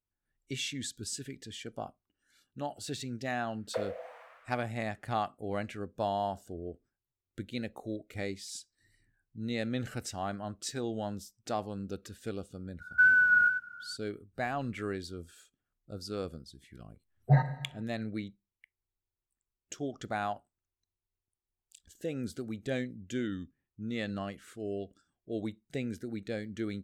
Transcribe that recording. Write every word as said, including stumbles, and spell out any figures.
issue specific to Shabbat. Not sitting down to have a haircut or enter a bath or begin a court case near Mincha time until one's davened the tefillah for Mincha. So boundaries of observance, if you like. And then we talked about things that we don't do near nightfall, or we things that we don't do in